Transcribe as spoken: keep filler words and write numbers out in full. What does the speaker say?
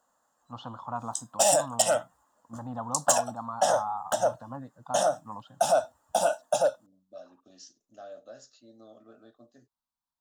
no sé, mejorar la situación o venir a Europa o ir a, a, a Norteamérica, no lo sé. Vale, pues la verdad es que no lo, lo he contemplado.